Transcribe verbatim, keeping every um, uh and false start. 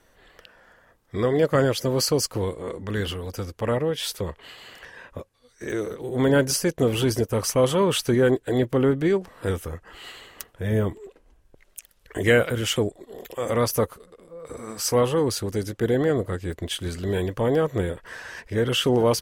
Ну, мне, конечно, Высоцкого ближе вот это пророчество. У меня действительно в жизни так сложилось, что я не полюбил это. И я решил, раз так сложилось, вот эти перемены какие-то начались для меня непонятные, я решил воспользоваться